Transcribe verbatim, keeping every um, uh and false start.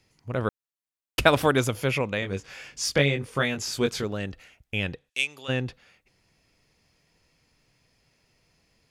whatever California's official name is, Spain, France, Switzerland, and England.